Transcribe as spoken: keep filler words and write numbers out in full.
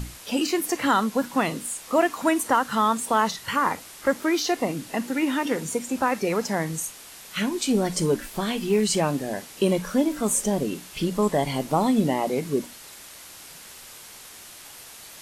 Occasions to come with Quince. Go to quince.com slash pack for free shipping and three sixty-five day returns. How would you like to look five years younger? In a clinical study, people that had volume added with